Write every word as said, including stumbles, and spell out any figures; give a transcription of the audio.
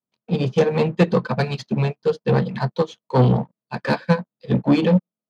Inicialmente tocaban instrumentos de vallenatos como la caja, el güiro